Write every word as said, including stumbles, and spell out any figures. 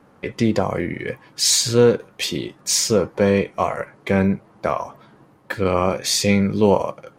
地岛与斯匹茨卑尔根岛、格辛洛